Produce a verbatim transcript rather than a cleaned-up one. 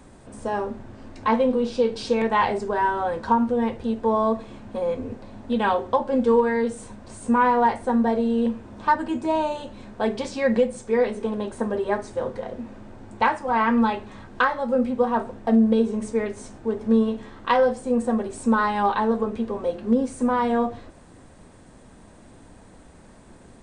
So I think we should share that as well and compliment people and, you know, open doors, smile at somebody, have a good day. Like, just your good spirit is going to make somebody else feel good. That's why I'm like, I love when people have amazing spirits with me. I love seeing somebody smile. I love when people make me smile.